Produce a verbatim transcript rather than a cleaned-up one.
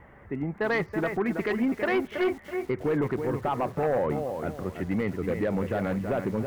degli interessi, la politica degli intrecci, e quello che portava poi al procedimento che abbiamo già analizzato con